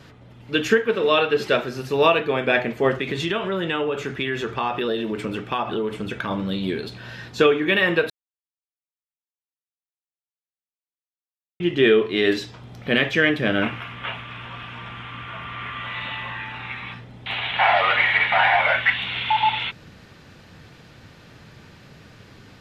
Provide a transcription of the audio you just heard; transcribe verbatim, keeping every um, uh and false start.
The trick with a lot of this stuff is it's a lot of going back and forth because you don't really know which repeaters are populated, which ones are popular, which ones are commonly used. So you're going to end up to do is connect your antenna. Uh, let me see if I have it.